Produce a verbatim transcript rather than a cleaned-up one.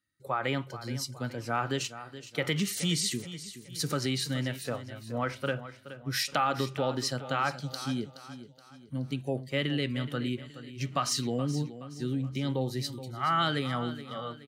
quarenta, duzentas e cinquenta jardas, que é até difícil você fazer isso na N F L, né? Mostra o estado atual desse ataque, que não tem qualquer elemento ali de passe longo. Eu entendo a ausência do Keenan Allen, a, a